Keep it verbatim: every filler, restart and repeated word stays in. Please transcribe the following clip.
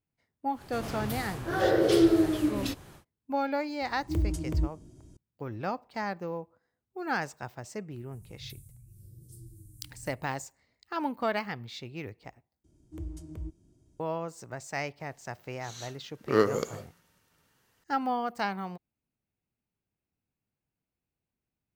محتاطانه انگشتش رو بالای عطف کتاب قلاب کرد و اونو از قفسه بیرون کشید. سپس همون کار همیشگی رو کرد. باز و سعی کرد صفحه اولش رو پیدا کنه. اما تنها